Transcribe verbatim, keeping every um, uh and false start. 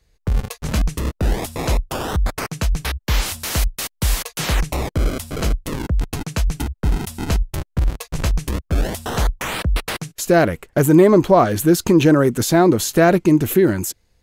Static. As the name implies, this can generate the sound of static interference